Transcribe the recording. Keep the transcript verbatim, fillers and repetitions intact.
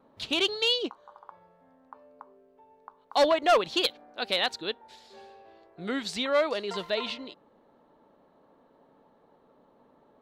kidding me? Oh, wait, no, it hit. Okay, that's good. Move zero and his evasion...